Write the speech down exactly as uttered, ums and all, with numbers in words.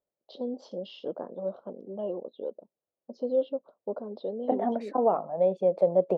真情实感就会很累，我觉得。而且就是我感觉那但他们一部上网的那些真的顶